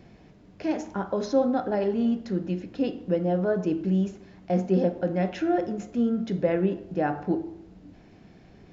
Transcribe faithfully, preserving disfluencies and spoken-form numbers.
cats are also not likely to defecate whenever they please as they have a natural instinct to bury their poop